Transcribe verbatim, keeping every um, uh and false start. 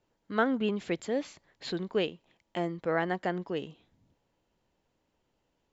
Mung bean fritters, Soon Kueh, and Peranakan Kueh.